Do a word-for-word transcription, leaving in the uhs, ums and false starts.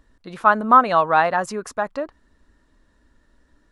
Did you find the money all right, as you expected?